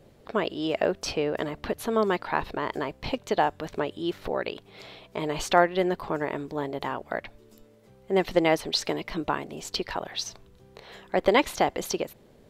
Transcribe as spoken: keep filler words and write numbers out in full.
my E zero two and I put some on my craft mat and I picked it up with my E forty and I started in the corner and blended outward. And then for the nose, I'm just going to combine these two colors. All right, the next step is to get